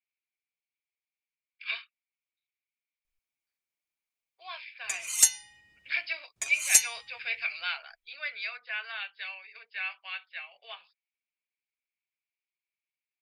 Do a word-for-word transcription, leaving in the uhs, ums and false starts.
哇塞，那就听起来就就非常辣了，因为你又加辣椒又加花椒，哇